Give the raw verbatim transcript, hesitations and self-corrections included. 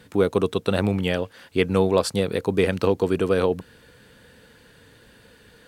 jako do Tottenhamu měl jednou vlastně jako během toho covidového